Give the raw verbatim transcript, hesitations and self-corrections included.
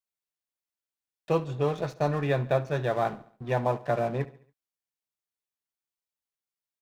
Tots dos estan orientats a llevant i amb el carener